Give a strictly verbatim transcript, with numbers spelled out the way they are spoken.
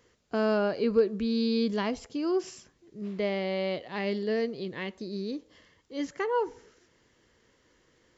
uh it would be life skills that I learn in I_T_E it's kind of